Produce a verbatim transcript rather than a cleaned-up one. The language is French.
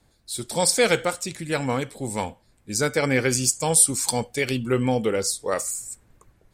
Ce transfert est particulièrement éprouvant, les internés résistants souffrant terriblement de la soif.